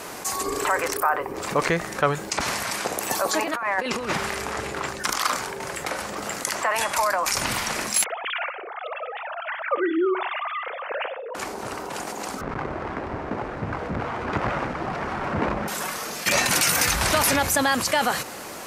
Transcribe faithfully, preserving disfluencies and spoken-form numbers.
Target spotted. Okay, coming. Opening fire. Setting a portal. Tossing up some amps cover.